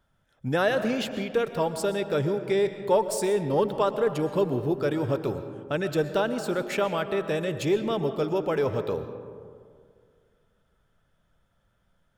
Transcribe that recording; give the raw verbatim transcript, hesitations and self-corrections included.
ન્યાયાધીશ પીટર થોમ્પસને કહ્યું કે કોક્સે નોંધપાત્ર જોખમ ઊભું કર્યું હતું અને જનતાની સુરક્ષા માટે તેને જેલમાં મોકલવો પડ્યો હતો.